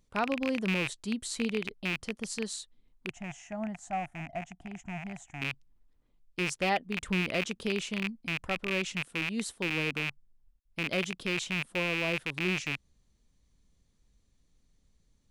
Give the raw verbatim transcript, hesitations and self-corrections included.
Probably the most deep-seated antithesis which has shown itself in educational history is that between education and preparation for useful labor and education for a life of leisure.